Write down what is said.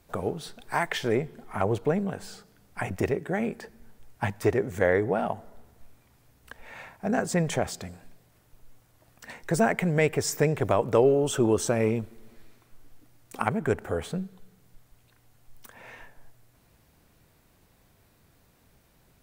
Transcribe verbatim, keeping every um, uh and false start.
goes, actually, I was blameless. I did it great. I did it very well. And that's interesting, because that can make us think about those who will say, I'm a good person.